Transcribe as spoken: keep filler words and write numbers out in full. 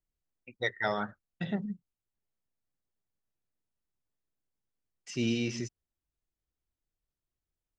Hay que acabar. Sí, sí,